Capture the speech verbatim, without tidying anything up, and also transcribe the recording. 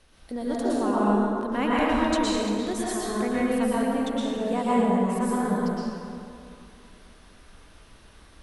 In a little while, the magpie returned, this time bringing something which was yet more excellent.